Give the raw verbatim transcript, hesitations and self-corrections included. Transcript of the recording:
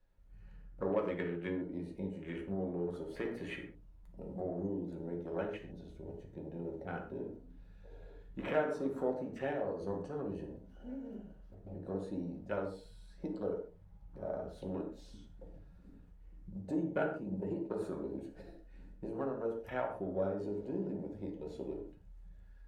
And what they're going to do is introduce more laws of censorship, more rules and regulations as to what you can do and can't do. You can't see Fawlty Towers on television because he does Hitler uh, salutes. Debunking the Hitler salute is one of the most powerful ways of dealing with Hitler salute.